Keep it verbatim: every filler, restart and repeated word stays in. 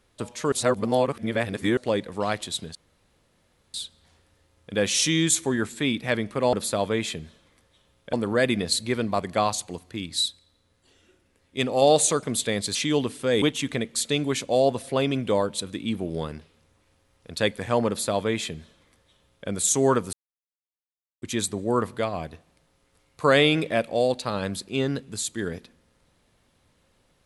of truth, and a plate of righteousness, and as shoes for your feet, having put on of salvation, on the readiness given by the gospel of peace. In all circumstances, shield of faith, which you can extinguish all the flaming darts of the evil one, and take the helmet of salvation, and the sword of the Spirit, which is the word of God, praying at all times in the Spirit,